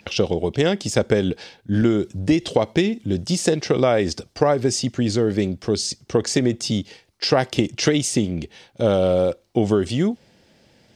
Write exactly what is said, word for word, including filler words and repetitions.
chercheurs européens qui s'appelle le D trois P, le Decentralized Privacy Preserving Pro- Proximity Track- Tracing euh, Overview.